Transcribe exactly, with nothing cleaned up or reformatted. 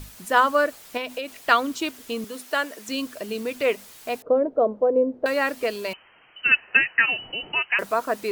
जावर हें एक township Hindustan zinc limited हे खण कंपनीन तयार केल्लें वाडपा खातीर